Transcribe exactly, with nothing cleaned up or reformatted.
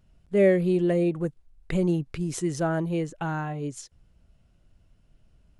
There he laid with penny pieces on his eyes.